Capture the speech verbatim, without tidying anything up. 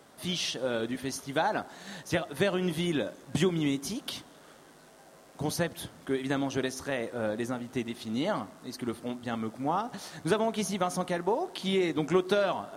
fiche euh, du festival, c'est-à-dire vers une ville biomimétique, concept que évidemment je laisserai euh, les invités définir, est-ce qu'ils le feront bien mieux que moi. Nous avons donc ici Vincent Calbeau, qui est donc l'auteur